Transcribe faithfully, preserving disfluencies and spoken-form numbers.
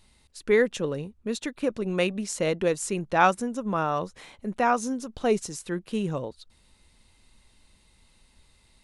Spiritually, Mister Kipling may be said to have seen thousands of miles and thousands of places through keyholes.